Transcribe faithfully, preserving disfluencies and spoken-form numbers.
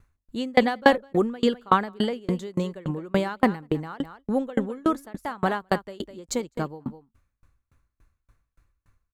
இந்த நபர் உண்மையில் காணவில்லை என்று நீங்கள் முழுமையாக நம்பினால் உங்கள் உள்ளூர் சட்ட அமலாக்கத்தை எச்சரிக்கவும்.